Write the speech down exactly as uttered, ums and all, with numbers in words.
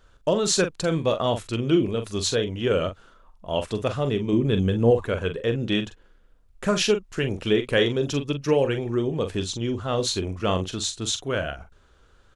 On a September afternoon of the same year, after the honeymoon in Minorca had ended, Cushat Prinkly came into the drawing-room of his new house in Grantchester Square.